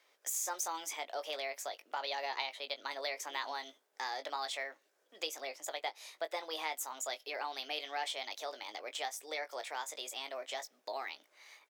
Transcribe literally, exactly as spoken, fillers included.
Some songs had okay lyrics, like Baba Yaga. I actually didn't mind the lyrics on that one. Uh, Demolisher, decent lyrics and stuff like that. But then we had songs like You're Only, Made in Russia, and I Killed a Man that were just lyrical atrocities and or just boring.